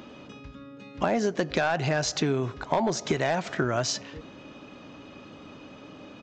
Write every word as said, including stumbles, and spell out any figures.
Why is it that God has to almost get after us?